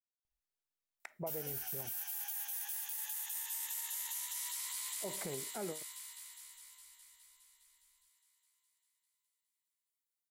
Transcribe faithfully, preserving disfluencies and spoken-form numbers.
Va benissimo. Ok, allora.